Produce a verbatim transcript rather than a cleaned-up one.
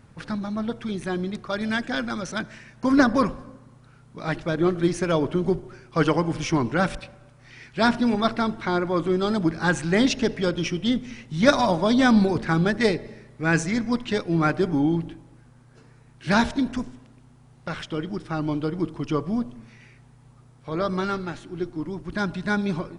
گفتم من والا تو این زمینی کاری نکردم مثلا. گفت نه برو. اکبریان رئیس روابطون گفت حاج آقا گفت شما رفتیم. رفتیم اون وقت هم پرواز و اینا نبود. از لنج که پیاده شدیم یه آقایی هم معتمد وزیر بود که اومده بود. رفتیم تو بخشداری بود، فرمانداری بود، کجا بود؟ حالا منم مسئول گروه بودم، دیدم